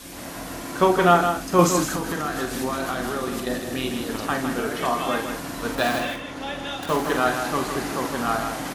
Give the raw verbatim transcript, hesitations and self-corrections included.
Coconut, toasted coconut is what I really get, maybe a tiny bit of chocolate, but that coconut, toasted coconut,